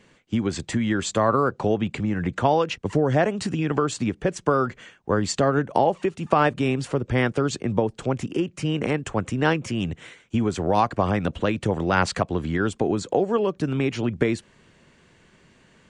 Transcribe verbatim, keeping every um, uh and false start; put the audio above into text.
He was a two-year starter at Colby Community College before heading to the University of Pittsburgh, where he started all fifty-five games for the Panthers in both twenty eighteen and twenty nineteen. He was a rock behind the plate over the last couple of years, but was overlooked in the Major League Baseball.